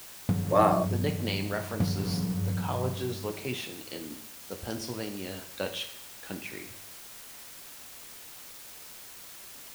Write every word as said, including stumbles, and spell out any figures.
Wow. The nickname references the college's location in the Pennsylvania Dutch country.